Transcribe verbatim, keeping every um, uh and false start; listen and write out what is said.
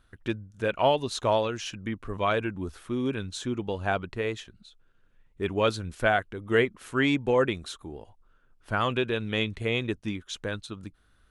that all the scholars should be provided with food and suitable habitations. It was, in fact, a great free boarding school, founded and maintained at the expense of the